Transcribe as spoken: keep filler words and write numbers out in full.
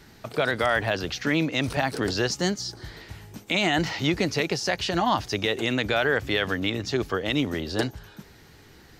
Gutter guard has extreme impact resistance, and you can take a section off to get in the gutter if you ever needed to for any reason.